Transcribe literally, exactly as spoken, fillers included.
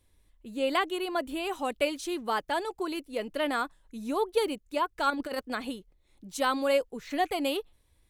येलागिरीमध्ये हॉटेलची वातानुकूलित यंत्रणा योग्यरित्या काम करत नाही, ज्यामुळे उष्णतेने